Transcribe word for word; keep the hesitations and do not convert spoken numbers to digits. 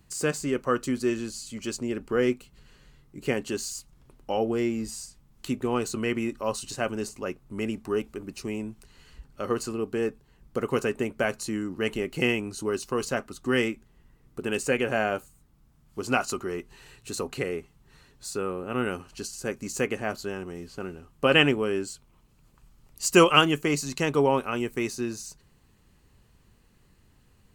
necessity of part twos is you just need a break. You can't just always keep going. So maybe also just having this like mini break in between uh, hurts a little bit. But of course, I think back to Ranking of Kings, where his first half was great, but then his second half was not so great, just okay. So I don't know, just like these second halves of animes, I don't know. But anyways, still On Your Faces. You can't go wrong on Your Faces.